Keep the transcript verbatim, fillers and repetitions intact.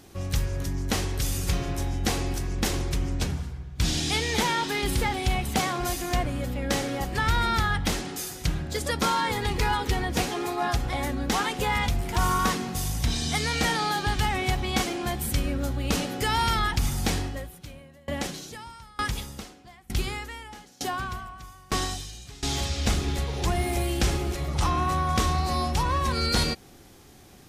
Inhale, breathe steady, exhale, look ready if you're ready or not. Just a boy and a girl gonna take on the world, and we wanna get caught in the middle of a very happy ending. Let's see what we've got. Let's give it a shot. Let's give it a shot. We all wanna.